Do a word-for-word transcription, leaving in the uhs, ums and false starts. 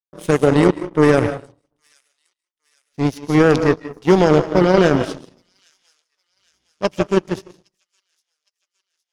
seda oli juttu ja siis, kui öeldi, et Jumalat pole olemas, lapsed ütlesid,